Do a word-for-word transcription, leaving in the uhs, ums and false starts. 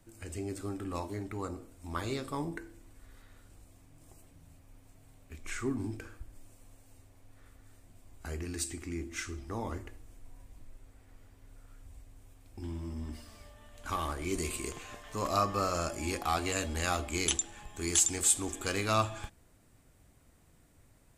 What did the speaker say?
I think it's going to log into an my account. It shouldn't. Idealistically, it should not. hmm. हाँ, ये देखिए, तो अब ये आ गया है नया गेम, तो ये स्निफ स्नूफ करेगा।